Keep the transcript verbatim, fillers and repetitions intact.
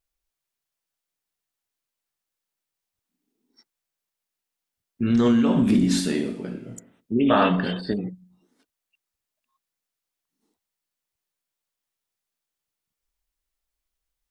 Non l'ho visto io quello. Mi manca, sì.